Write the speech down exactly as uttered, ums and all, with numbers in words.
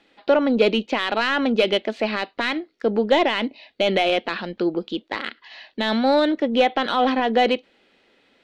menjadi cara menjaga kesehatan, kebugaran, dan daya tahan tubuh kita. Namun, kegiatan olahraga di